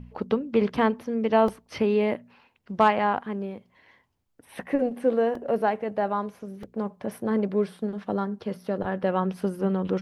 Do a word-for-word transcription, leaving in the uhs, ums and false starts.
okudum. Bilkent'in biraz şeyi bayağı hani sıkıntılı, özellikle devamsızlık noktasında hani bursunu falan kesiyorlar, devamsızlığın olur